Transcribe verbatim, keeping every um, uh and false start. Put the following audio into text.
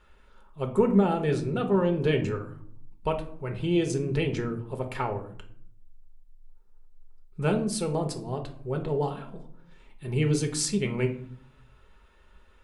A good man is never in danger, but when he is in danger of a coward. Then Sir Launcelot went a while, and he was exceedingly